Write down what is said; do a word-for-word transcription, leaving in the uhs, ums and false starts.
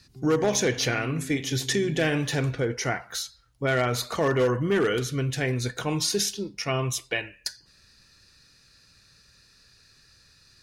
Roboto-chan features two down-tempo tracks, whereas Corridor of Mirrors maintains a consistent trance bent.